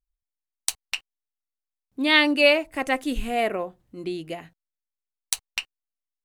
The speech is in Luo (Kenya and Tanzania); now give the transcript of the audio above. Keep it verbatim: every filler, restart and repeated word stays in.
Nyange kata kihero ndiga.